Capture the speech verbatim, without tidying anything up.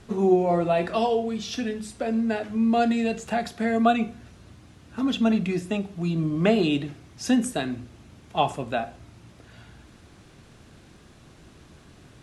who are like, oh, we shouldn't spend that money, that's taxpayer money. How much money do you think we made since then off of that?